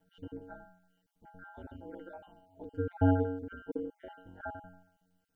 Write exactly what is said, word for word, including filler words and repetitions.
있습니다. 그래서 우리가 어떻게 하는지 모르겠냐